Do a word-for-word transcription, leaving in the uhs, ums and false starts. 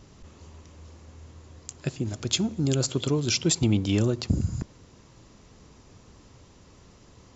афина почему не растут розы что с ними делать